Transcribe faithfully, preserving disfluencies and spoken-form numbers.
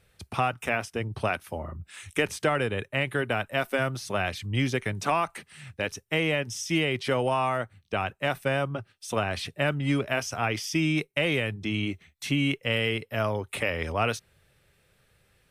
podcasting platform. Get started at anchor.fm slash music and talk. That's A-N-C-H-O-R dot F-M slash M-U-S-I-C-A-N-D-T-A-L-K. A lot of